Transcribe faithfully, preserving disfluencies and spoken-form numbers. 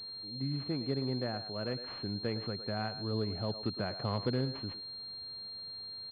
Do you think getting into athletics and things like that really helped with that confidence? Is